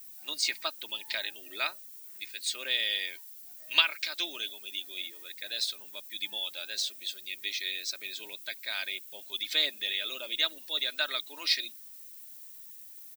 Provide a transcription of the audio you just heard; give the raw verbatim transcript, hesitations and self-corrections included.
non si è fatto mancare nulla, un difensore marcatore come dico io, perché adesso non va più di moda, adesso bisogna invece sapere solo attaccare e poco difendere. Allora vediamo un po' di andarlo a conoscere in